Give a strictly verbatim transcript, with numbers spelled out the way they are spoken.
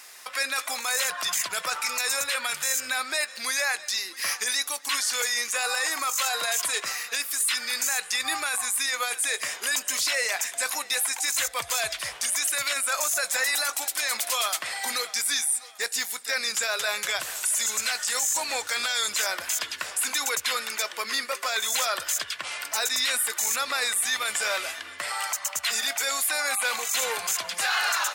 Pena kumayati na pakinga yole manzen na met muyadi iliko krusho injala ima palate ifisini nadi ni maziziva te lentushea takudia sichise papati tizisevenza osa jaila kupempa kuno disease yativutani njalanga si unati ukomoka nayo njala sindiwe doni ngapa mimba paliwala aliyense kuna maiziva njala ilipe usevenza mupoma